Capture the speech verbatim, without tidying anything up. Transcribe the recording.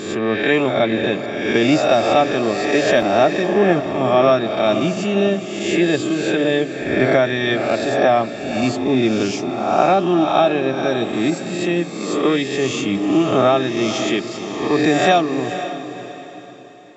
celor trei localități. Pe lista satelor specializate punem în valoare tradițiile și resursele de care acestea dispun din belșug. Aradul are repere turistice, istorice și culturale de excepție. Potențialul nostru